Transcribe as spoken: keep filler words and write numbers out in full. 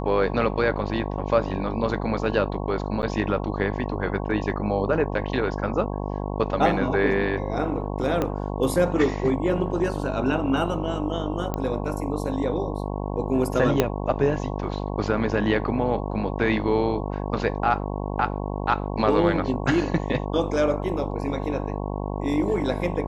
pod- no lo podía conseguir tan fácil. No, no sé cómo es allá, tú puedes como decirle a tu jefe y tu jefe te dice como, dale, tranquilo, descansa. O Ah, también es no, pues ni de, cagando, claro. O sea, pero hoy día no podías, o sea, hablar nada, nada, nada, nada, te levantaste y no salía vos. ¿O cómo estaban? salía a pedacitos. O sea, me salía como, como te digo, no sé, ah, ah, ah, más o Oh, menos. mentir. No, claro, aquí no, pues imagínate. Y uy, la gente